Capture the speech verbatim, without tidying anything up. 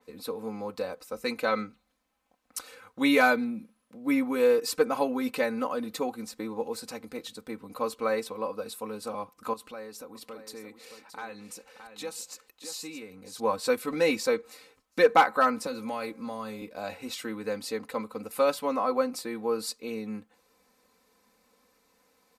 in sort of more depth. I think um, we um, we were spent the whole weekend not only talking to people but also taking pictures of people in cosplay. So a lot of those followers are the cosplayers that we spoke to, we spoke to and, and just, just seeing as well. So for me, so. Bit of background in terms of my my uh, history with M C M Comic Con. The first one that I went to was in